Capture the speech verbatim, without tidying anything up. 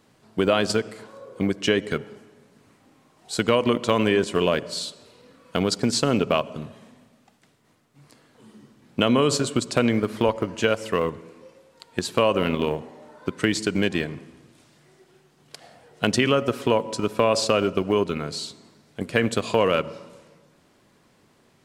with Isaac and with Jacob. So God looked on the Israelites and was concerned about them. Now Moses was tending the flock of Jethro, his father-in-law, the priest of Midian. And he led the flock to the far side of the wilderness and came to Horeb.